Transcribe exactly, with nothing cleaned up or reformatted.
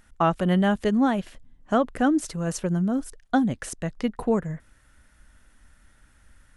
Often enough in life, help comes to us from the most unexpected quarter.